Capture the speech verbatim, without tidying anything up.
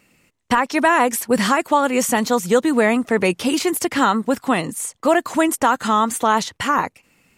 Pack your bags with high-quality essentials you'll be wearing for vacations to come with Quince. Go to quince.com slash pack